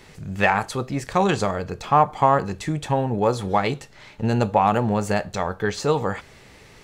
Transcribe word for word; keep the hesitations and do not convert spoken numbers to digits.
That's what these colors are. The top part, the two-tone was white, and then the bottom was that darker silver.